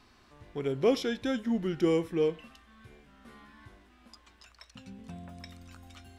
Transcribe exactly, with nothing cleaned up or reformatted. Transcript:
Und ein waschechter Jubeldörfler.